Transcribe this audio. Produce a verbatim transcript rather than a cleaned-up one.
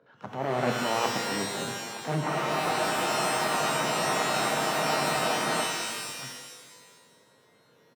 которую родила полиция.